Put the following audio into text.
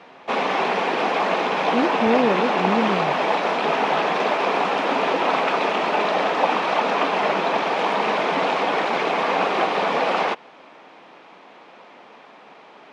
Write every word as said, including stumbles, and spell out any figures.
Ого, любимая.